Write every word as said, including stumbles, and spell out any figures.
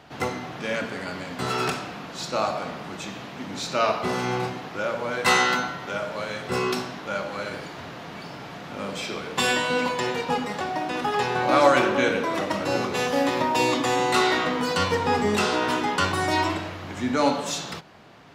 damping, I mean stopping, which you, you can stop that way, that way, that way, and I'll show you. I already did it, but I'm going to do it. If you don't